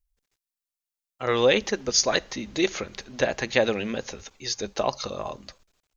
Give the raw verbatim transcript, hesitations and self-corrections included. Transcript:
A related but slightly different data gathering method is the talk aloud.